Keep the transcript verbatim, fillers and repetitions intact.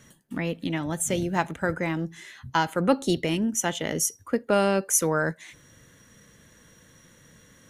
right? You know, let's say you have a program uh, for bookkeeping, such as QuickBooks or